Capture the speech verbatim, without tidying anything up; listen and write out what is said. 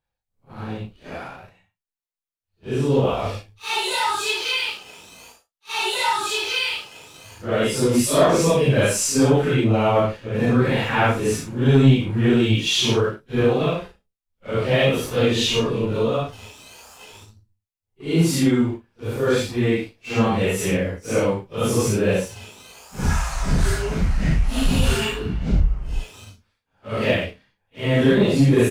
My God. It is a little loud. Hey, yo, G G! Hey, yo, G G! Right, so we start with something that's still pretty loud, but then we're going to have this really, really short build-up. Okay, let's play this short little build-up into the first big drum hits here. So let's listen to this. Okay, and we're going to do this